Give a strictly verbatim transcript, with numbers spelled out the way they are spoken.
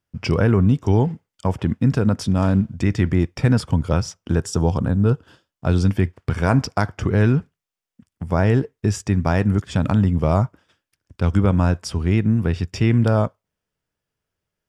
Joel und Nico auf dem internationalen D T B-Tenniskongress letzte Wochenende. Also sind wir brandaktuell, weil es den beiden wirklich ein Anliegen war, darüber mal zu reden, welche Themen da